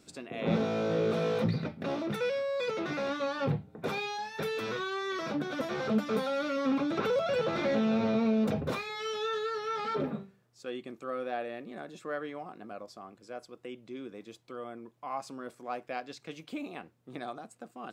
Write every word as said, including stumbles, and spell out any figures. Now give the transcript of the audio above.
Just an A. So you can throw that in, you know, just wherever you want in a metal song, because that's what they do. They just throw in awesome riff like that just because you can. You know, that's the fun.